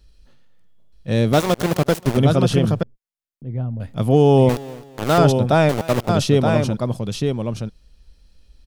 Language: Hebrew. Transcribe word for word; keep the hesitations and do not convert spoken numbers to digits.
ואז הם מתחילים לחפש כיוונים חדשים. לגמרי. עברו שנה, שנתיים, או כמה חודשים, או כמה חודשים, או לא משנה.